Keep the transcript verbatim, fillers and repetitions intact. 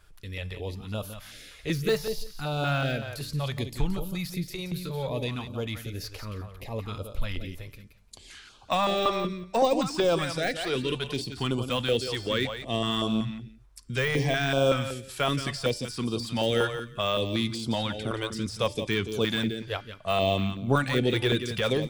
in the end, it wasn't enough. Is this uh, just not a good tournament for these two teams, or are they not ready for this cal caliber of play, do you think? Um, oh, I would say I was actually a little bit disappointed with L D L C White. Um, they have found success at some of the smaller uh, leagues, smaller tournaments and stuff that they have played in. Um, weren't able to get it together.